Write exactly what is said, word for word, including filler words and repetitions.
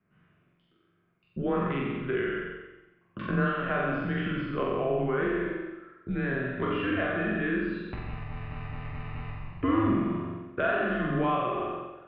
one eighth there. And then I'm going to have this, make sure this is up all the way. And then what should happen is, boom! That is your wah.